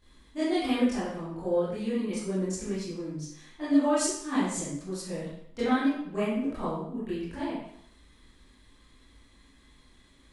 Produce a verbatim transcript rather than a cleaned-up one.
Then there came a telephone call at the Unionist Women's Committee rooms, and the voice of Hyacinth was heard, demanding when the poll would be declared.